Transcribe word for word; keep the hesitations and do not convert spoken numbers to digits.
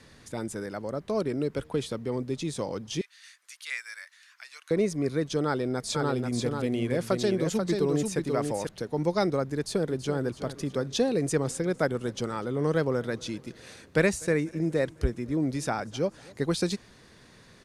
istanze dei lavoratori, e noi per questo abbiamo deciso oggi di chiedere agli organismi regionali e nazionali di intervenire facendo subito un'iniziativa forte, convocando la direzione regionale del partito Agele insieme al segretario regionale, l'onorevole Ragiti, per essere interpreti di un disagio che questa città